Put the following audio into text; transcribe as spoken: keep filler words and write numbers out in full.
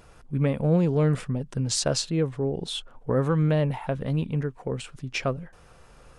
We may only learn from it the necessity of rules wherever men have any intercourse with each other.